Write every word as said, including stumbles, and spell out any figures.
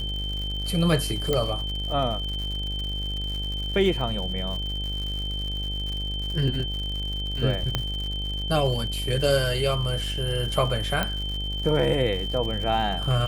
就那么几个吧。嗯，非常有名。嗯嗯，对。嗯，那我觉得要么是赵本山。对，赵本山。嗯，